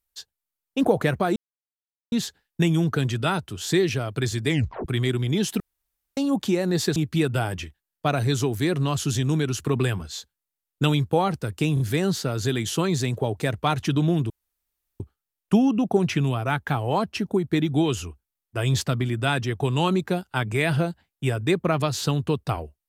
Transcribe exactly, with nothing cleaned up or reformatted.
Em qualquer país, nenhum candidato, seja a presidente ou primeiro-ministro, tem o que é necessário e piedade para resolver nossos inúmeros problemas. Não importa quem vença as eleições em qualquer parte do mundo, tudo continuará caótico e perigoso, da instabilidade econômica à guerra e à depravação total.